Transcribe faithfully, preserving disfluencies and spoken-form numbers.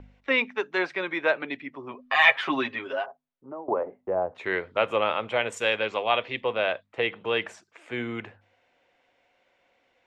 think that there's going to be that many people who actually do that. No way. Yeah, true. That's what I'm trying to say. There's a lot of people that take Blake's food